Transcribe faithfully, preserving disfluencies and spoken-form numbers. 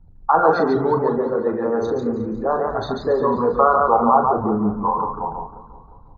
Alla cerimonia della degradazione militare assisteva un reparto armato di ogni corpo.